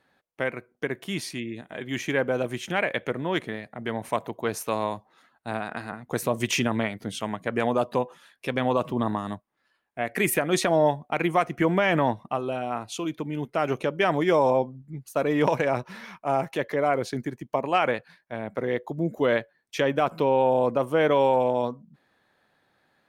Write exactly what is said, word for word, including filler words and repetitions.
Per per chi si, ehm, riuscirebbe ad avvicinare e per noi che abbiamo fatto questo ehm, questo avvicinamento insomma, che abbiamo dato che abbiamo dato una mano. Ehm, Christian, noi siamo arrivati più o meno al solito minutaggio che abbiamo. Io, mhmm, starei ore a a chiacchierare, a sentirti parlare, ehm, perché comunque ci hai dato davvero